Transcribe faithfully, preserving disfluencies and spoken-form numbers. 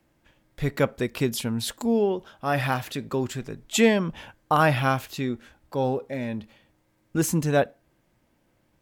pick up the kids from school. I have to go to the gym. I have to go and listen to that